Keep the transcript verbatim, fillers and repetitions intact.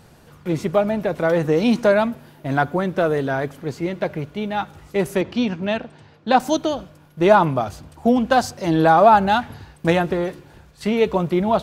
principalmente a través de Instagram, en la cuenta de la expresidenta Cristina F. Kirchner, la foto de ambas, juntas en La Habana, mediante, sigue, continúa